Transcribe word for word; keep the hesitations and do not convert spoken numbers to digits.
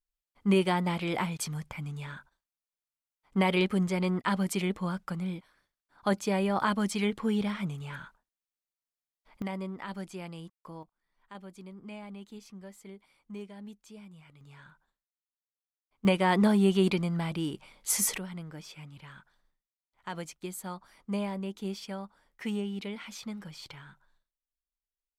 내가 나를 알지 못하느냐? 나를 본 자는 아버지를 보았거늘 어찌하여 아버지를 보이라 하느냐? 나는 아버지 안에 있고 아버지는 내 안에 계신 것을 내가 믿지 아니하느냐? 내가 너희에게 이르는 말이 스스로 하는 것이 아니라 아버지께서 내 안에 계셔 그의 일을 하시는 것이라.